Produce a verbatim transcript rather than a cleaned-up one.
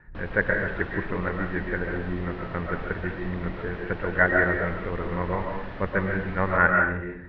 czekać, aż cię puszczą na wizję w telewizji, no to tam za czterdzieści minut się przeczołgali razem z tą rozmową. Potem żona i